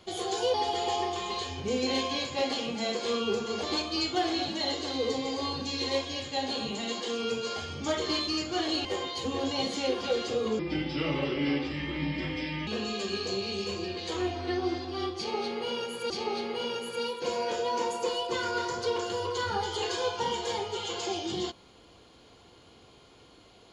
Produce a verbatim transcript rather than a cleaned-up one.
हीरे की कली है तू, मट्टी की बनी है तू, हीरे की कली है तू, मट्टी की बनी, छूने से जो छूट जाएगी, कांटों के छूने से, छूने से फूलों से नाजुक नाजुक बदन।